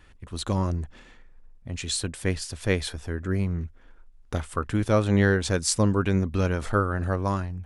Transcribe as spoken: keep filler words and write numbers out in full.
It was gone, and she stood face to face with her dream that for two thousand years had slumbered in the blood of her and her line.